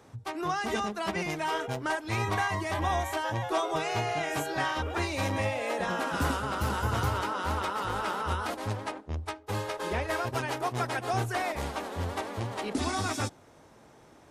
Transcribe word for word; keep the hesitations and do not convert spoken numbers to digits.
No hay otra vida más linda y hermosa como es la primera. Y ahí le va para el compa catorce y puro más.